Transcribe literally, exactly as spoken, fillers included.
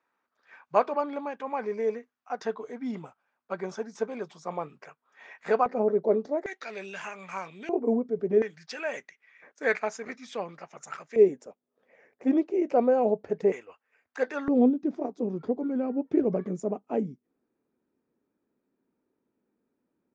Ba tobane le maeto a malelele a theko e boima bakeng sa ditshebeletso tsa mantlha. Re batla hore kontraka e qalelle hanghang mme ho beuwe pepeneneng ditjhelete tse tla sebediswa ho ntlafatsa kgafetsa. Tleliniki e tlameha ho phethelwa qetellong ho netefatsa hore tlhokomelo ya bophelo bakeng sa baahi